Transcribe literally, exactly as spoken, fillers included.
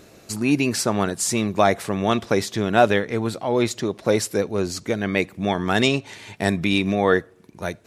leading someone, it seemed like, from one place to another, it was always to a place that was going to make more money and be more like